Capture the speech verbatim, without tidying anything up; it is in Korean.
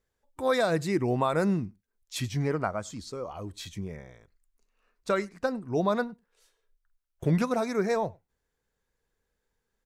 꺼야지 로마는 지중해로 나갈 수 있어요. 아우, 지중해. 자, 일단 로마는 공격을 하기로 해요.